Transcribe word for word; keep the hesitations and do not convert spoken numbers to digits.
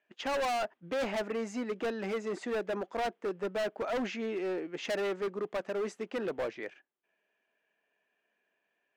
چاوا به هفریزی لگل هزین سویا دموکرات دباکو اوجی شرایف گروپا تروریستی کل باجیر